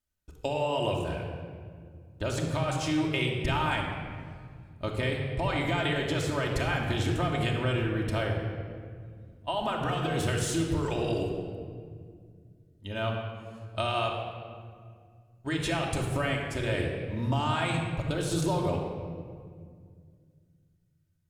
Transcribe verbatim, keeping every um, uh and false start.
All of that. Doesn't cost you a dime. Okay? Paul, you got here at just the right time because you're probably getting ready to retire. All my brothers are super old. You know? Uh, reach out to Frank today. My, there's his logo.